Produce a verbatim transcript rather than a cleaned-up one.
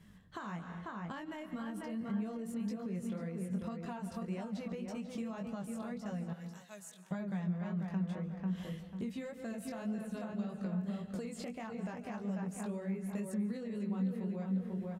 Hi, hi, I'm Maeve Marsden, and you're listening to Queer Stories, the podcast for the L G B T Q I plus storytelling I host a program around the country. If you're a first-time listener, welcome. Please check out the back catalogue of stories. There's some really, really wonderful work.